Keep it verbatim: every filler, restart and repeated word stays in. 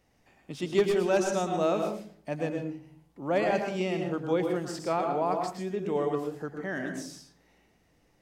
And she gives her lesson on love, and then right at the end, her boyfriend Scott walks through the door with her parents,